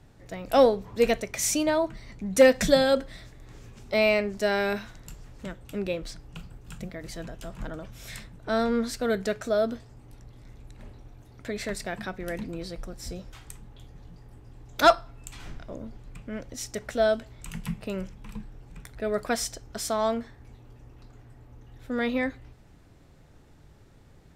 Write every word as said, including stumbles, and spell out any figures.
thing. Oh, they got the casino, the club, and uh, yeah, in games. I think I already said that though. I don't know. Um, let's go to the club. Pretty sure it's got copyrighted music. Let's see. Oh, oh, it's the club. Can go request a song from right here.